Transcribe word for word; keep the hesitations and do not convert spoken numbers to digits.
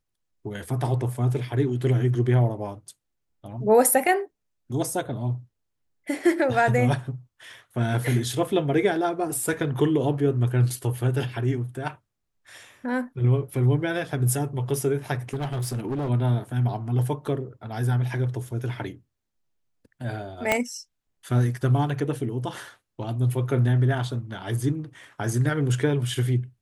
وفتحوا طفايات الحريق وطلعوا يجروا بيها ورا بعض. تمام. جوه السكن؟ جوه السكن، اه. وبعدين؟ تمام. ففي الاشراف لما رجع لقى بقى السكن كله ابيض، ما كانش طفايات الحريق وبتاع. ها. فالمهم فالمهم يعني احنا من ساعه ما القصه دي اتحكت لنا احنا في سنه اولى، وانا فاهم عمال افكر انا عايز اعمل حاجه بطفايات الحريق. آه ماشي. فاجتمعنا كده في الاوضه وقعدنا نفكر نعمل ايه، عشان عايزين عايزين نعمل مشكله للمشرفين.